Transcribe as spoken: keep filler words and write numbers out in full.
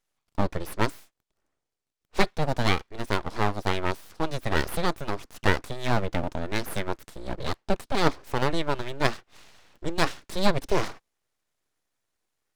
お送りします。はい、ということで、皆さんおはようございます。本日がしがつのふつか金曜日ということでね、週末金曜日やっと来たよ。サラリーマンのみんな、みんな金曜日来たよ。